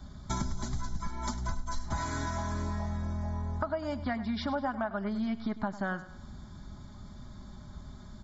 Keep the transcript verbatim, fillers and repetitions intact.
آقای گنجی، شما در مقاله که پس از